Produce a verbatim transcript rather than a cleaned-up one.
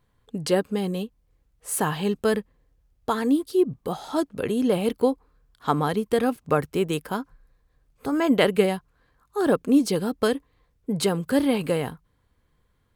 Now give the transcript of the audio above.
جب میں نے ساحل پر پانی کی بہت بڑی لہر کو ہماری طرف بڑھتے دیکھا تو میں ڈر گیا اور اپنی جگہ پر جم کر رہ گیا۔